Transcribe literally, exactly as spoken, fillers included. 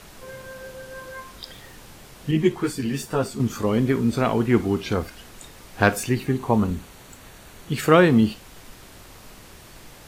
Liebe Cursilistas und Freunde unserer Audiobotschaft, herzlich willkommen. Ich freue mich,